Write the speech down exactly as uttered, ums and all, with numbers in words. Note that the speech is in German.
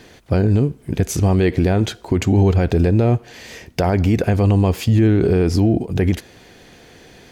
Weil, ne, letztes Mal haben wir ja gelernt, Kulturhoheit der Länder, da geht einfach nochmal viel äh, so, da geht